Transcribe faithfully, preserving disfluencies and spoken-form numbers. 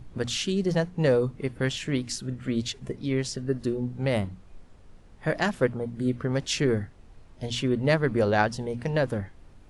but she did not know if her shrieks would reach the ears of the doomed men. Her effort might be premature, and she would never be allowed to make another.